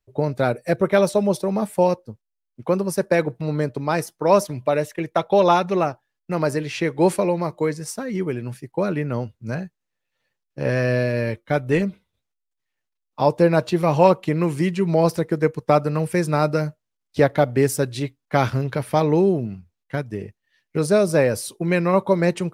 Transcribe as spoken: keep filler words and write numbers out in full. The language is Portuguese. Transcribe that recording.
contrário. É porque ela só mostrou uma foto. E quando você pega o momento mais próximo, parece que ele está colado lá. Não, mas ele chegou, falou uma coisa e saiu. Ele não ficou ali, não, né? É, cadê? Alternativa Rock. No vídeo mostra que o deputado não fez nada que a cabeça de Carranca falou. Cadê? José Oséias. O menor comete um